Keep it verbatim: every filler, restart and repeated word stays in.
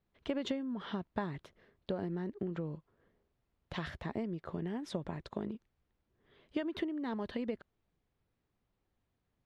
که به جای محبت دائما اون رو تخطئه میکنن صحبت کنیم. یا میتونیم نمادهای به